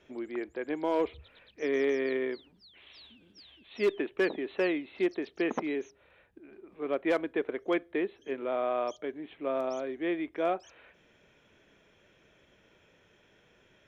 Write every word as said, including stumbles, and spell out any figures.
Muy bien, tenemos eh, siete especies, seis, siete especies relativamente frecuentes en la península ibérica.